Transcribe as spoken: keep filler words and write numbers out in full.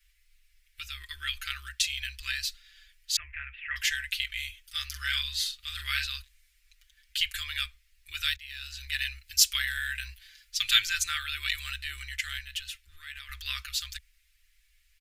with a, a real kind of routine in place, some kind of structure to keep me on the rails. Otherwise, I'll keep coming up with ideas and get in, inspired, and sometimes that's not really what you want to do when you're trying to just write out a block of something.